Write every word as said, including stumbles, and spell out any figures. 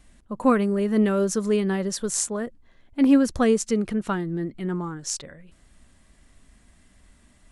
Accordingly, the nose of Leonidas was slit, and he was placed in confinement in a monastery.